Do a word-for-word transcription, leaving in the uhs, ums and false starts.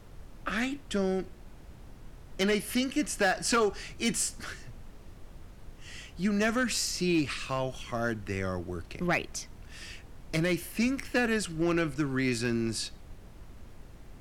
I don't, and I think it's that, so it's, you never see how hard they are working. Right. And I think that is one of the reasons